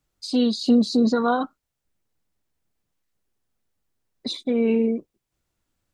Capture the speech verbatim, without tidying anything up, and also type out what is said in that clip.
许许许什么？许